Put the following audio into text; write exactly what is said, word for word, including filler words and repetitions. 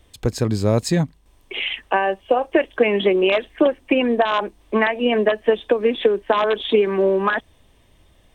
Specijalizacija? Softversko inženjerstvo, s tim da nagijem da se što više usavršim u mašinskoj